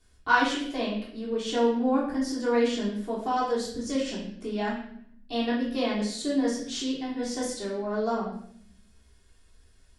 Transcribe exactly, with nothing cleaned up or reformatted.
I should think you would show more consideration for father's position, Thea," Anna began as soon as she and her sister were alone.